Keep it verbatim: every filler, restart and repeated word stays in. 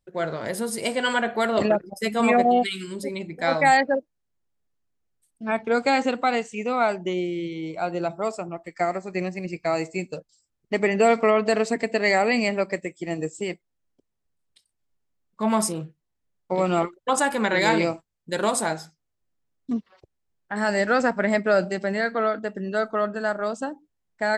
recuerdo. Eso sí, es que no me recuerdo, El pero sí sé como que amarillo, tienen un creo que significado. ha de ser, ah, creo que ha de ser parecido al de, al de las rosas, ¿no? Que cada rosa tiene un significado distinto. Dependiendo del color de rosa que te regalen, es lo que te quieren decir. ¿Cómo así? O bueno, algo Rosas que me digo regalen, yo. de rosas. Ajá, de rosas, por ejemplo, dependiendo del color, dependiendo del color de la rosa, cada